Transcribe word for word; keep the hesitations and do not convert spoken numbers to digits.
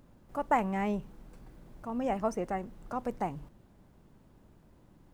ก็แต่งไงก็ไม่อยากให้เขาเสียใจก็ไปแต่ง